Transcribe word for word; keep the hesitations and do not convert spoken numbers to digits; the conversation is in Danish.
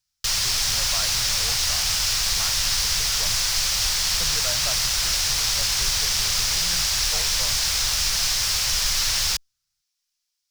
Så bliver der anlagt en skiltning fra selskabet Dominion, står for